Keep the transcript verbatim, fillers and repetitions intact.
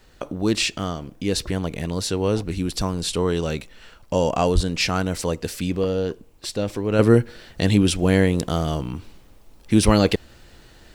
which um, E S P N like analyst it was, but he was telling the story like, oh, I was in China for like the FIBA stuff or whatever, and he was wearing um, he was wearing like